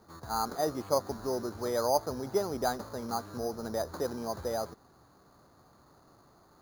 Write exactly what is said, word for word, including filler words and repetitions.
Um, as your shock absorbers wear off, and we generally don't see much more than about seventy odd thousand